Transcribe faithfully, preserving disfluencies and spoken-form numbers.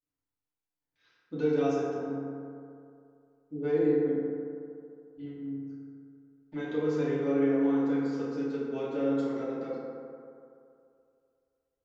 उधर जा सकता हूँ। वही मैं। हम्म, मैं तो बस हरिद्वार गया हूँ आज तक, सबसे जब बहुत ज़्यादा छोटा था तब।